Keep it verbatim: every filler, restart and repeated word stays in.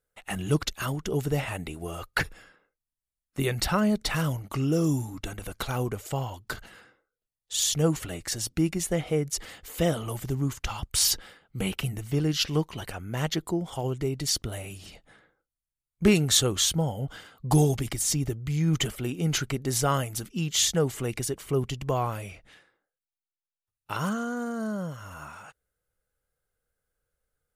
and looked out over the handiwork. The entire town glowed under the cloud of fog. Snowflakes as big as their heads fell over the rooftops, making the village look like a magical holiday display. Being so small, Gorby could see the beautifully intricate designs of each snowflake as it floated by. Ah!